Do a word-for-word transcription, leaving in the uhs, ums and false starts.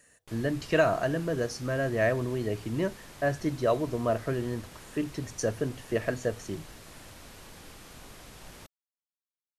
llant kra alamma d asmal ad iɛawen widak-nni ad t-id-yaweḍ umerḥul-nni n tqeffilt i d-ttafent fiḥel taftilt.